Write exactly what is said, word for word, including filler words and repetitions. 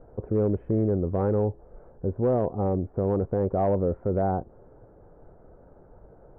reel machine and the vinyl as well. Um, so I want to thank Oliver for that.